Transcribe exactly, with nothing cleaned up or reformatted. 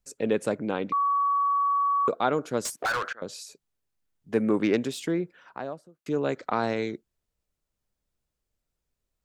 and it's like ninety. So I don't trust. I don't trust the movie industry. I also feel like I